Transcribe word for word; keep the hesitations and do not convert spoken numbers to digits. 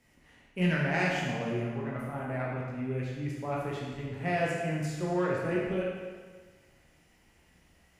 Internationally, we're going to find out what the U S Youth Fly Fishing Team has in store as they put